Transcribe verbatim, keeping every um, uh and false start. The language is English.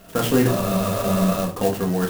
Especially uh, Culture Wars.